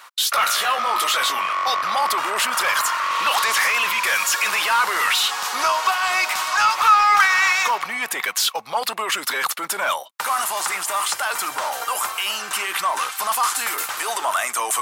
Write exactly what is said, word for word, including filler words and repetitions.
Start jouw motorseizoen op Motorbeurs Utrecht. Nog dit hele weekend in de jaarbeurs. No bike, no glory. Koop nu je tickets op motorbeurs utrecht punt n l. Carnavalsdinsdag Stuiterbal. Nog één keer knallen. Vanaf acht uur. Wildeman Eindhoven.